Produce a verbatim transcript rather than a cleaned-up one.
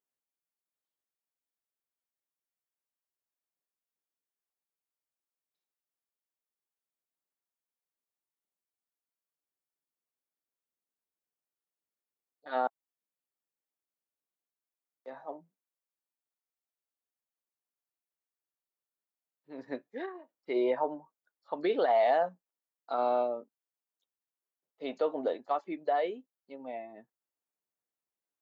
Ờ. Dạ hông. Thì hông không biết là á, ờ thì tôi cũng định coi phim đấy, nhưng mà